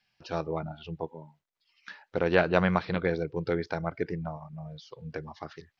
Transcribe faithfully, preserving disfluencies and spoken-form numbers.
muchas aduanas, es un poco... Pero ya, ya me imagino que desde el punto de vista de marketing no, no es un tema fácil.